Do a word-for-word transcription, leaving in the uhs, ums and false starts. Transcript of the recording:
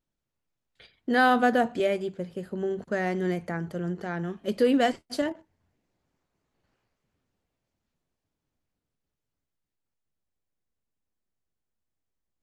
No, vado a piedi perché comunque non è tanto lontano. E tu invece?